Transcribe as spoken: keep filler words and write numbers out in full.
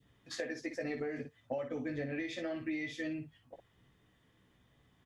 statistics enabled or token generation on creation,